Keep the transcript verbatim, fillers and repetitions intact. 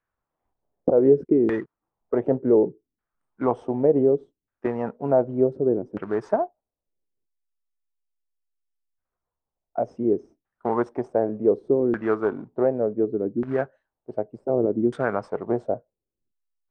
¿Sabías que, por ejemplo, los sumerios tenían una diosa de la cerveza? Así es. Como ves que está el dios sol, el dios del trueno, el dios de la lluvia, pues aquí estaba la diosa de la cerveza.